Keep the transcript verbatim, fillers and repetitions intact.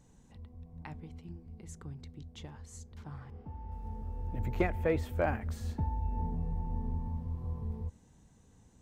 Everything is going to be just fine. If you can't face facts,